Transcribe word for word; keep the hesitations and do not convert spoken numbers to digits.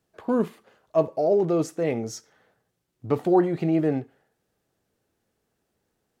proof of all of those things before you can even